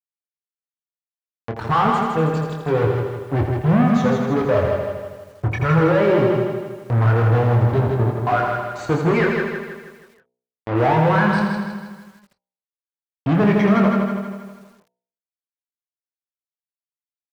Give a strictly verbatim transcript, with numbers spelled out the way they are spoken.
The constant to refuse us to obey, to turn away from our rebellion are severe, long-lasting, even eternal.